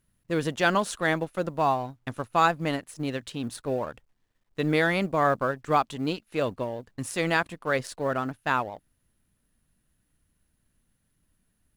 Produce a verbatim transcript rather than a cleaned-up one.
There was a general scramble for the ball, and for five minutes neither team scored. Then Marion Barber dropped a neat field goal, and soon after Grace scored on a foul.